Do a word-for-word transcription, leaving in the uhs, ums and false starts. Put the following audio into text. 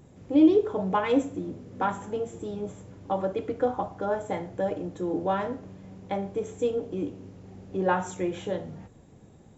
Lily combines the bustling scenes of a typical hawker centre into one enticing illustration